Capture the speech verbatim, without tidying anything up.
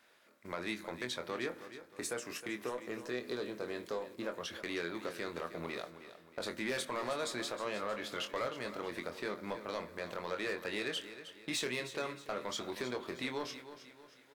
Madrid Compensatoria, que está suscrito entre el Ayuntamiento y la Consejería de Educación de la comunidad. Las actividades programadas se desarrollan en horario extraescolar mediante modificación, perdón, mediante la modalidad de talleres y se orientan a la consecución de objetivos